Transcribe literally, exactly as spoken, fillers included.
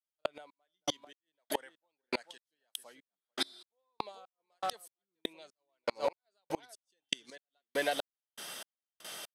na mali be na correspondre na question ya fayu ma ma ninga za wana politicien te mena